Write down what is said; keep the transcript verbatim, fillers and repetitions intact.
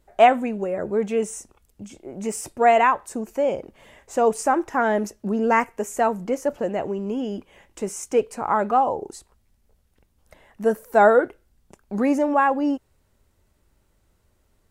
everywhere. We're just just spread out too thin. So sometimes we lack the self-discipline that we need to stick to our goals. The third reason why we